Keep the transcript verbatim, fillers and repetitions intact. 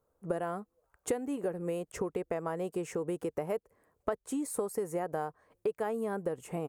برآں چندی گڑھ میں چھوٹے پیمانے کے شعبے کے تحت پچیس سو سے زیادہ اکائیاں درج ہیں۔